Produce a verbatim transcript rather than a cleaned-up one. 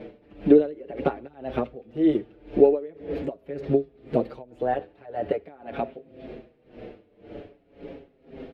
ดูรายละเอียดต่างๆได้นะครับผมที่ ดับเบิลยู ดับเบิลยู ดับเบิลยู ดอท เฟซบุ๊ก ดอท คอม สแลช ไทยแลนด์ เทค ก้า นะครับผม